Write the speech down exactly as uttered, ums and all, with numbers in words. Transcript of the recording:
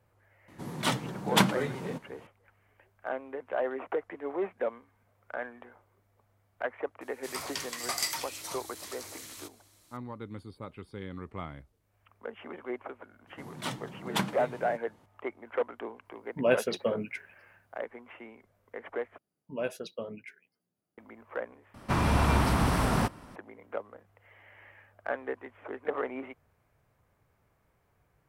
Support my interest. And that I respected her wisdom and accepted that her decision was what she thought was the best thing to do. And what did Missus Thatcher say in reply? Well, she was grateful. For, she was well, she was glad that I had taken the trouble to, to get in touch with her. I think she expressed life has boundary. Had been friends, had been in government, and that it was never an easy.